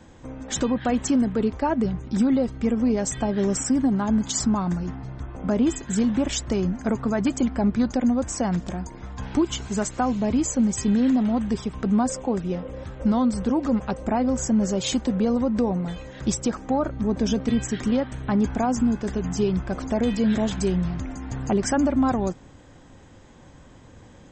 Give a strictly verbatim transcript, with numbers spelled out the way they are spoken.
Чтобы пойти на баррикады, Юлия впервые оставила сына на ночь с мамой. Борис Зильберштейн, руководитель компьютерного центра. Путч застал Бориса на семейном отдыхе в Подмосковье, но он с другом отправился на защиту Белого дома. И с тех пор, вот уже тридцать лет, они празднуют этот день, как второй день рождения. Александр Мороз.